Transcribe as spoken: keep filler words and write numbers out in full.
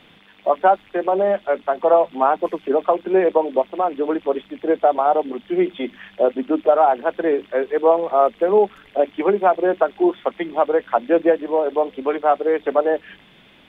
अर्थात से माने तांकर माँ को क्षीर खाउथिले एवं वर्तमान जो परिस्थिति ता माँ रो मृत्यु होईची विद्युत तार आघात रे एवं तेणु किभली भाव रे ताकू सठिक भाव रे खाद्य दिया जिवो एवं किभली भाव रे से माने